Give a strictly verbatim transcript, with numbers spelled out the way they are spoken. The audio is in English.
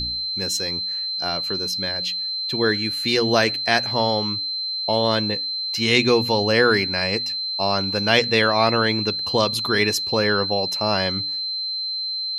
missing uh, for this match, to where you feel like at home on Diego Valeri night, on the night they are honoring the club's greatest player of all time,